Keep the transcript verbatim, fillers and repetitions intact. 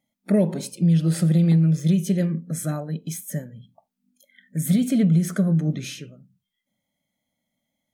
Пропасть между современным зрителем, залой и сценой. Зрители близкого будущего.